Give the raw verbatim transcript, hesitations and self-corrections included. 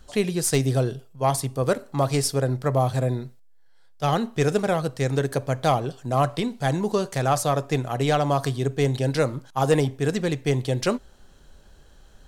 ஆஸ்திரேலிய செய்திகள் வாசிப்பவர் மகேஸ்வரன் பிரபாகரன். தான் பிரதமராக தேர்ந்தெடுக்கப்பட்டால் நாட்டின் பன்முக கலாசாரத்தின் அடையாளமாக இருப்பேன் என்றும் அதனை பிரதிபலிப்பேன் என்றும்